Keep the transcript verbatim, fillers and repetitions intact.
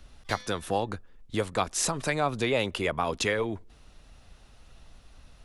Captain Fogg, you've got something of the Yankee about you.